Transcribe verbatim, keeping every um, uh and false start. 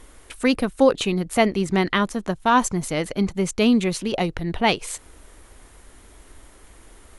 A freak of fortune had sent these men out of the fastnesses into this dangerously open place.